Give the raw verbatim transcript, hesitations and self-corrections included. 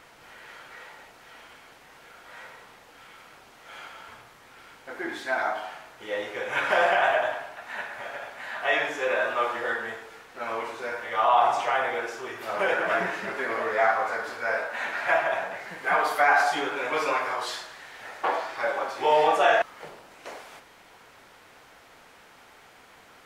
I could have snapped. Yeah, you could. I even said it. I don't know if you heard me. No, what you said? I go, oh, he's trying to go to sleep. Oh, never mind. I'm thinking over the apple time said that. That was fast too, and it wasn't like I was. I want to. Well, once I.